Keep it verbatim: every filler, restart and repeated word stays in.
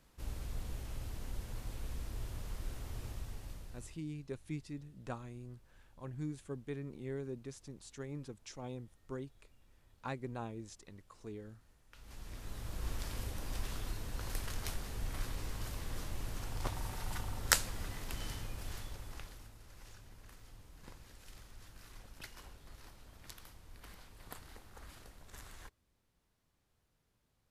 As he, defeated, dying, on whose forbidden ear the distant strains of triumph break, agonized and clear.